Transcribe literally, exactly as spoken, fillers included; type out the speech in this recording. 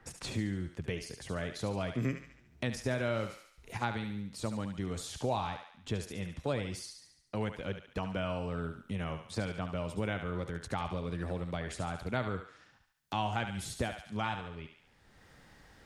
to the basics, right? So like mm-hmm. instead of having someone do a squat just in place with a dumbbell or, you know, set of dumbbells, whatever, whether it's goblet, whether you're holding by your sides, whatever, I'll have you step laterally.